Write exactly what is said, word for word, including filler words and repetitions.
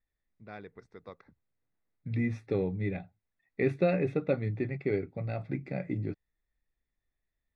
Dale, pues te toca. Listo, mira. Esta, esta también tiene que ver con África y yo